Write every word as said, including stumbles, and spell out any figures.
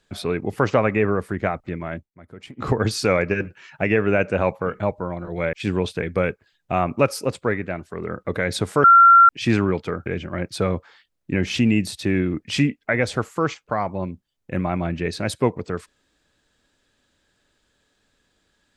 Absolutely. Well, first off, I gave her a free copy of my my coaching course. So I did, I gave her that to help her help her on her way. She's real estate, but um, let's let's break it down further. Okay. So first, she's a realtor agent, right? So, you know, she needs to, she, I guess her first problem in my mind, Jason, I spoke with her